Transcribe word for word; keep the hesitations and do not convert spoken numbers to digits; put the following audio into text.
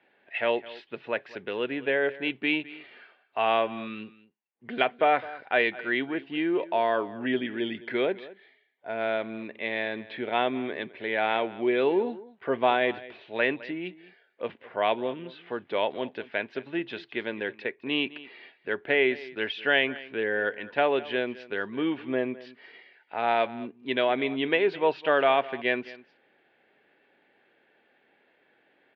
helps the flexibility there if need be. Um, Gladbach, I agree with you, are really, really good. Um, and Thuram and Plea will provide plenty of problems for Dortmund defensively, just given their technique, their pace, their strength, their intelligence, their movement. Um, you know, I mean, you may as well start off against